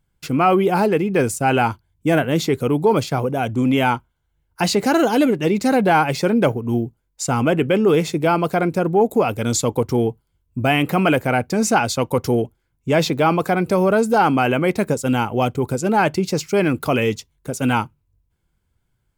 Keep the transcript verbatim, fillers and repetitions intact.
Shimawi, Ahalari da Risala yana ɗan shekaru goma sha hudu a duniya. A shekarar alif da ɗari tara da ashirin da hudu, Samadu Bello ya shiga makarantar boko a garin Sokoto. Bayan kammala karatunsa a Sokoto, ya shiga makarantar horas da malamai ta Katsina, wato Katsina Teachers Training College, Katsina.